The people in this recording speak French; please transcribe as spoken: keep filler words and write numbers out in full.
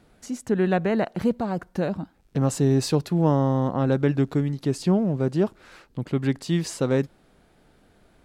Existe le label Réparacteur. Eh ben, c'est surtout un, un label de communication, on va dire. Donc l'objectif, ça va être